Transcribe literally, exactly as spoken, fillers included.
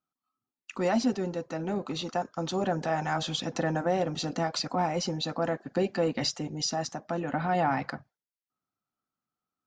Kui asjatundjatel nõu küsida, on suurem tõenäosus, et renoveerimisel tehakse kohe esimese korraga kõik õigesti, mis säästab palju raha ja aega.